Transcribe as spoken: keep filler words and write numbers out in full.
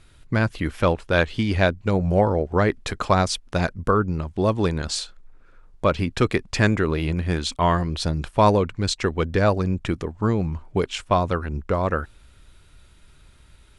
Matthew felt that he had no moral right to clasp that burden of loveliness, but he took it tenderly in his arms and followed Mister Waddell into the room which father and daughter